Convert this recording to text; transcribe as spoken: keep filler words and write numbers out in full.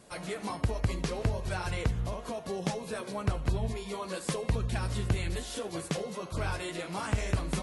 I get my fucking dough about it. A couple hoes that wanna blow me on the sofa couches. Damn, this show is overcrowded. In my head I'm